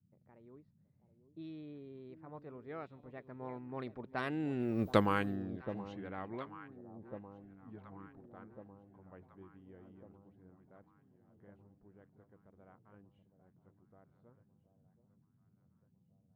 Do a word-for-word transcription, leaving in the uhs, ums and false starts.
cara i ulls, i fa molta il·lusió, és un projecte molt, molt important. Un tamany considerable, un tamany i és molt important, com vaig bé dir ahir amb les possibilitats, que és un projecte que tardarà anys a executar-se.